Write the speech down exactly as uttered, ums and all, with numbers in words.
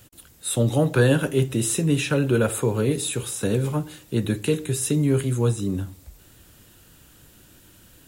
Son grand-père était sénéchal de La Forêt-sur-Sèvre et de quelques seigneuries voisines.